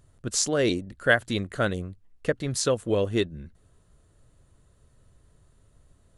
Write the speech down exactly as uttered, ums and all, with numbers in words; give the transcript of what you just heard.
But Slade, crafty and cunning, kept himself well hidden.